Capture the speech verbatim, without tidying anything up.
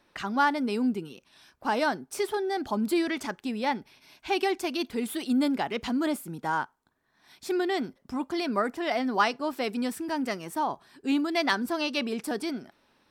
강화하는 내용 등이 과연 치솟는 범죄율을 잡기 위한 해결책이 될 수 있는가를 반문했습니다. 신문은 브루클린 머틀 앤 와이코프 애비뉴 승강장에서 의문의 남성에게 밀쳐진